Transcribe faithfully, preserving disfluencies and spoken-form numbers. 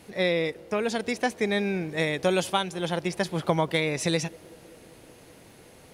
Eh, todos los artistas tienen, eh, todos los fans de los artistas, pues como que se les